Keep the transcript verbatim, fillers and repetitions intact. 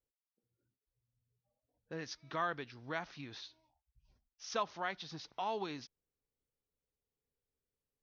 that it's garbage, refuse. Self-righteousness always